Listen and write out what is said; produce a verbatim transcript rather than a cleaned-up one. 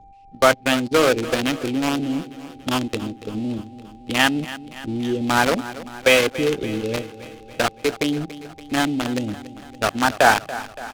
Got Rwenzori bene kilwongo ni Mountain of the Moon pien wiye malo pe tye iye dok ki piny nen maleng dok matar.